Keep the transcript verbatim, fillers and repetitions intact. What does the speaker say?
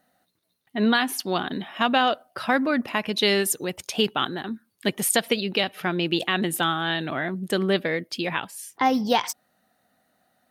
And last one, how about cardboard packages with tape on them? Like the stuff that you get from maybe Amazon or delivered to your house? Uh, yes.